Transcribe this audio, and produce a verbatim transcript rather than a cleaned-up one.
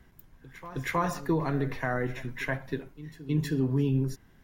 The tricycle undercarriage retracted into the wings